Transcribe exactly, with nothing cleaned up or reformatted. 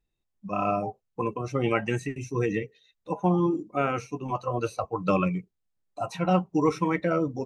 বা কোনো কোনো সময় ইমার্জেন্সি ইস্যু হয়ে যায়, তখন আহ, শুধুমাত্র আমাদের সাপোর্ট দেওয়া লাগে। তাছাড়া পুরো সময়টা